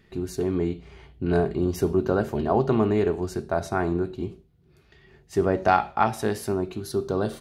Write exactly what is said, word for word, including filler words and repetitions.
aqui o seu e-mail na, em, sobre o telefone. A outra maneira, você tá saindo aqui, você vai estar tá acessando aqui o seu telefone.